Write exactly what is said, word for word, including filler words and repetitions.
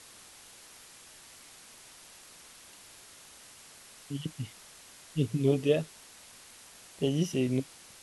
Une autre, t'as dit c'est une...